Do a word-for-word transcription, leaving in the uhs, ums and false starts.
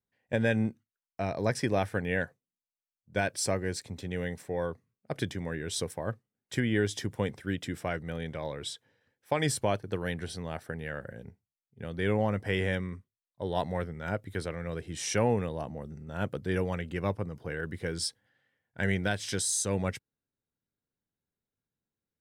And then uh, Alexis Lafreniere, that saga is continuing for up to two more years so far. Two years, two point three two five million dollars. Funny spot that the Rangers and Lafreniere are in. You know, they don't want to pay him a lot more than that because I don't know that he's shown a lot more than that, but they don't want to give up on the player because, I mean, that's just so much